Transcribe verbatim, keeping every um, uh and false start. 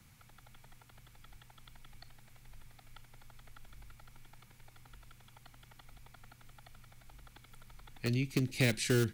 And you can capture